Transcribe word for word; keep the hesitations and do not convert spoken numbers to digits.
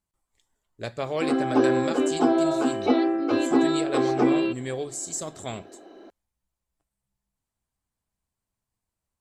La parole est à Madame Martine Pinville, pour soutenir l'amendement numéro six cent trente.